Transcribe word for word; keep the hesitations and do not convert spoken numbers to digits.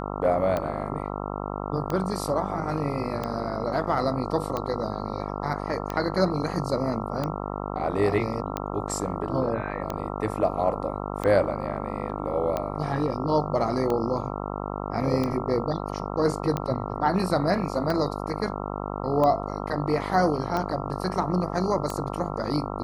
بامانه يعني. فالفيردي الصراحة يعني آه، لعيب عالمي طفرة كده يعني، ح- حاجة كده من ريحة زمان، فاهم عليه يعني. رجل، اقسم بالله اه يعني تفلق عارضه فعلا يعني اللي هو. دي حقيقة، الله أكبر عليه والله. هو يعني ب- بيعرف يشوط كويس جدا، مع إن زمان زمان لو تفتكر هو كان بيحاول، ها كانت بتطلع منه حلوة بس بتروح بعيد.